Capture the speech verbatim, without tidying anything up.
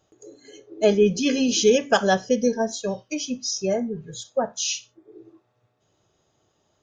Elle est dirigée par la Fédération égyptienne de squash.